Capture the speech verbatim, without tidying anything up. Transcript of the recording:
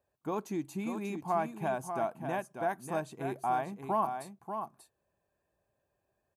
Go to tuepodcast.net backslash AI prompt. prompt.